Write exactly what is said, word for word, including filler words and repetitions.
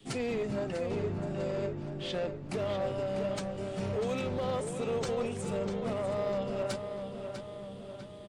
فيها نومها شجعها، قول مصر قول سمعها.